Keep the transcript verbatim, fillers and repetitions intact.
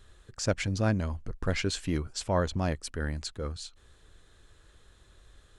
Exceptions I know, but precious few as far as my experience goes.